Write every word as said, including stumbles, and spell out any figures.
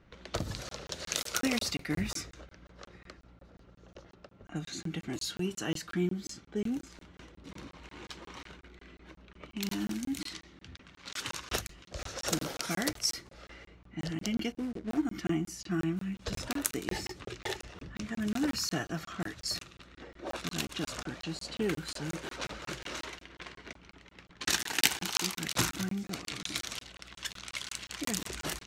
clear stickers of some different sweets, ice creams, things. And some cards. And I didn't get the Valentine's time. I just got these. I got another set of hearts that I just purchased too. So let's see if I can find those. Here they are.